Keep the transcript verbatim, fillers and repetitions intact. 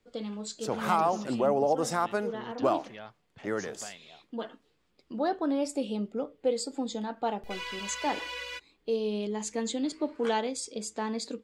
So how and where will all this happen? Well, here it is. Bueno, voy a poner este ejemplo, pero esto funciona para cualquier escala. Eh, las canciones populares están estructuradas